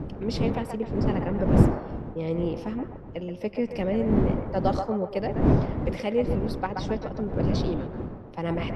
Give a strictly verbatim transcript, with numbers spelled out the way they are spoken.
مش هينفع اسيب الفلوس على جنب بس. يعني فاهمه الفكره كمان ان التضخم وكده بتخلي الفلوس بعد شويه وقت ما بتبقالهاش قيمه، فانا محتاجه